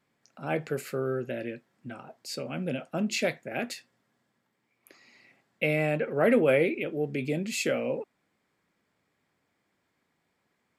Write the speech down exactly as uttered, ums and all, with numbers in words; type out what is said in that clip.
I prefer that it not. So I'm going to uncheck that. And right away, it will begin to show